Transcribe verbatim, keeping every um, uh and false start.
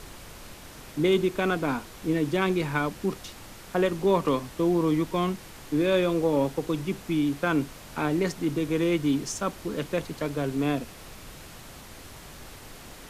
leydi Canada ina jangi ha ɓurti halet goto to wuro Yukon weeyo ngo koko jippi tan ha lesɗi degereji sappo e tati caggal mere